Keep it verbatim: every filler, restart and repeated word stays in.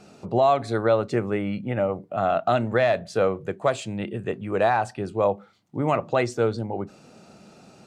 Blogs are relatively, you know, uh, unread. So the question that you would ask is, well, we want to place those in what we